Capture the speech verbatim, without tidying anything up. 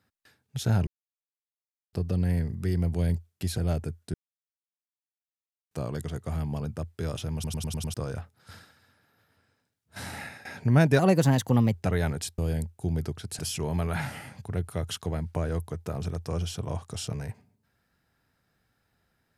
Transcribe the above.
No sehän tota niin, viime vuoden kiselätetty, tai oliko se kahden maalin tappio semmoista ja no mä en tiedä, oliko se edes kunnon mittaria nyt sit tojen kummitukset sitten Suomelle, kun ne kaksi kovempaa joukkuetta on siellä toisessa lohkossa, niin